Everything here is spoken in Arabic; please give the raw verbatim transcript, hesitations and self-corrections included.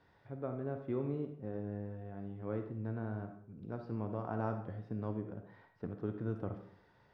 بحب اعملها في يومي آه يعني هوايتي ان انا نفس الموضوع العب، بحيث ان هو بيبقى زي ما تقول كده ترفيه